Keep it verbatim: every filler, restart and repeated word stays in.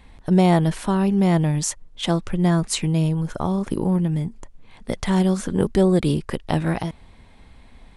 A man of fine manners shall pronounce your name with all the ornament that titles of nobility could ever add.